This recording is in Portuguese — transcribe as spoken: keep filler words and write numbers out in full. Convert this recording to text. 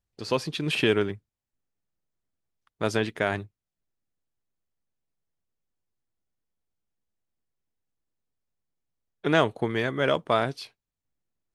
Tô só sentindo o cheiro ali. Lasanha de carne. Não, comer é a melhor parte.